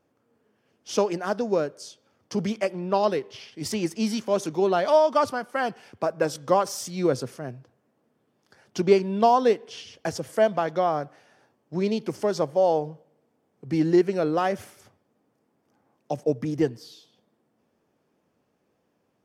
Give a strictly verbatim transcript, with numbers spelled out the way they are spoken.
So in other words, to be acknowledged. You see, it's easy for us to go like, oh, God's my friend. But does God see you as a friend? To be acknowledged as a friend by God, we need to first of all be living a life of obedience.